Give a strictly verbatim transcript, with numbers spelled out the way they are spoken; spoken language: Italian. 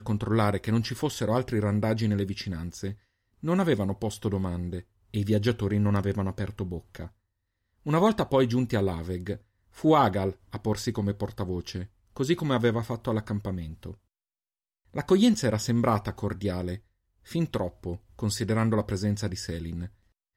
controllare che non ci fossero altri randagi nelle vicinanze, non avevano posto domande e i viaggiatori non avevano aperto bocca. Una volta poi giunti a Laveg, fu Agal a porsi come portavoce, così come aveva fatto all'accampamento. L'accoglienza era sembrata cordiale, fin troppo, considerando la presenza di Selin.